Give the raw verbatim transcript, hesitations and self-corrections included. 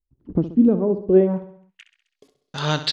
ein paar Spiele rausbringen. Ah,